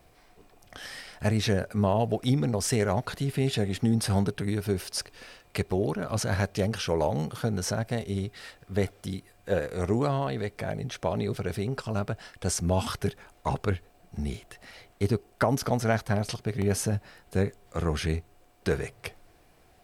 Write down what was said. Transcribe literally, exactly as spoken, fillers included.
Er ist ein Mann, der immer noch sehr aktiv ist. Er ist neunzehnhundertdreiundfünfzig geboren. Also er hätte eigentlich schon lange können sagen, ich möchte äh, Ruhe haben, ich möchte gerne in Spanien auf einer Finca leben. Das macht er aber nicht. Ich begrüße ganz, ganz recht herzlich begrüßen den Roger Devecq.